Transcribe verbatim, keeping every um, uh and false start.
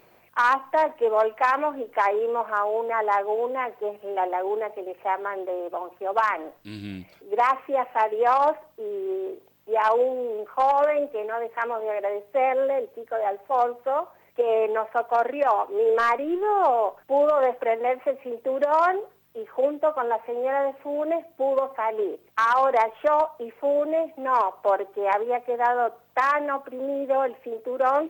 hasta que volcamos y caímos a una laguna, que es la laguna que le llaman de Don Giovanni. Uh-huh. Gracias a Dios y, y a un joven que no dejamos de agradecerle, el chico de Alfonso, que nos socorrió. Mi marido pudo desprenderse el cinturón y junto con la señora de Funes pudo salir. Ahora yo y Funes no, porque había quedado tan oprimido el cinturón